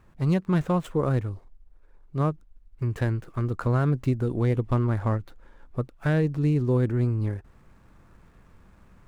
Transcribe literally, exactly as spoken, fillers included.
And yet my thoughts were idle, not intent on the calamity that weighed upon my heart, but idly loitering near it.